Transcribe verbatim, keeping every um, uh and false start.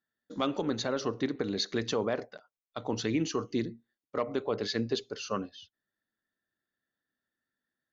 van començar a sortir per l'escletxa oberta, aconseguint sortir prop de quatre-centes persones.